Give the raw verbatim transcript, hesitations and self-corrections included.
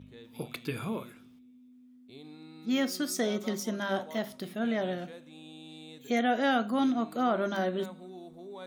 och de hör. Jesus säger till sina efterföljare: era ögon och öron är vid